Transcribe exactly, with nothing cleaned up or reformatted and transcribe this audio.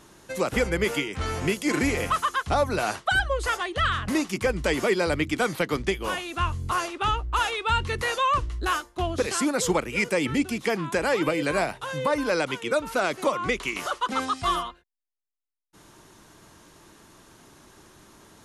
Actuación de Mickey. Mickey ríe. Habla. ¡Vamos a bailar! Mickey canta y baila la Mickey danza contigo. Ahí va, ahí va, ahí va, que te va la cosa. Presiona su barriguita y Mickey cantará y bailará. Baila la Mickey danza con Mickey.